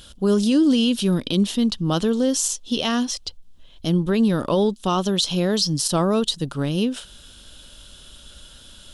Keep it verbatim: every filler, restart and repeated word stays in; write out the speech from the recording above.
"Will you leave your infant motherless," he asked, "and bring your old father's hairs in sorrow to the grave?"